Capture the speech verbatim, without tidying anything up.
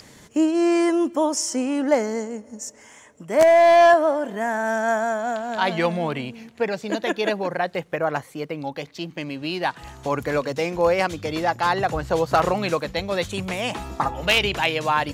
imposibles de borrar. Ay, yo morí. Pero si no te quieres borrar, te espero a las siete en O Que Chisme, mi vida. Porque lo que tengo es a mi querida Carla con ese bozarrón y lo que tengo de chisme es para comer y para llevar.